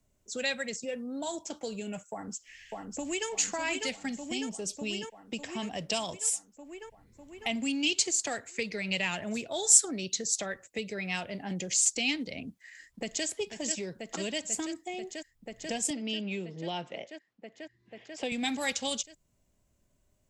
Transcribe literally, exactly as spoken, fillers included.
whatever it is, you had multiple uniforms. Forms, but we don't try we different don't, things as we, we become we adults. But we don't, but we don't. And we need to start figuring it out. And we also need to start figuring out and understanding that just because just, you're good just, at something just, just, doesn't mean you just, love it. Just, just, just, so you remember I told you